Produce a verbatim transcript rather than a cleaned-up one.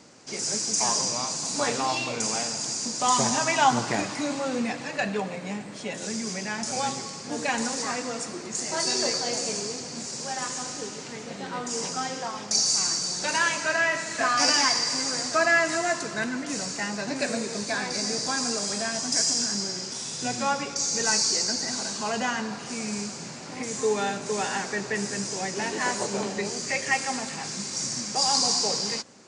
อ๋อว่าไม่ลองมือไว้ถูกต้องถ้าไม่ลองคือมือเนี่ยถ้าเกิดโยงอย่างเงี้ยเขียนแล้วอยู่ไม่ได้เพราะว่าผู้การต้องใช้เบอร์ศูนย์พิเศษเพราะที่หนูเคยเห็นเวลาเขาถือมันก็จะเอานิ้วก้อยรองเป็นฐานก็ได้ก็ได้ก็ได้ก็ได้ถ้าว่าจุดนั้นมันไม่อยู่ตรงกลางแต่ถ้าเกิดมันอยู่ตรงกลางเอ็นนิ้วก้อยมันลงไม่ได้ต้องใช้ช่องทางมือแล้วก็เวลาเขียนต้องใช้ฮอลดานคือคือตัวตัวอ่าเป็นเป็นเป็นตัวแร่ธาตุดึงคล้ายๆกรรมฐานต้องเอามาฝน